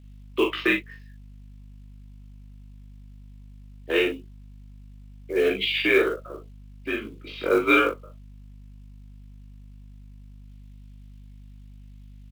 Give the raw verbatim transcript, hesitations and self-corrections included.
توب ستة عين الشارع تلبس أزرق